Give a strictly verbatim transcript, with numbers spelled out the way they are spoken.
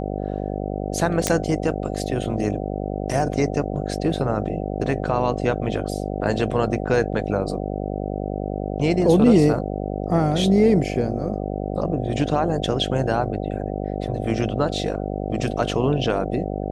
Sen mesela diyet yapmak istiyorsun diyelim. Eğer diyet yapmak istiyorsan abi direkt kahvaltı yapmayacaksın. Bence buna dikkat etmek lazım. Niye diye O niye? sorarsan Ha, işte niyeymiş yani o? abi vücut halen çalışmaya devam ediyor yani. Şimdi vücudun aç ya. Vücut aç olunca abi